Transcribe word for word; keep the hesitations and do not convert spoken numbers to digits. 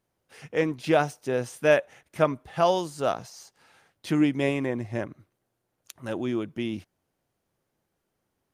and justice that compels us to remain in him, that we would be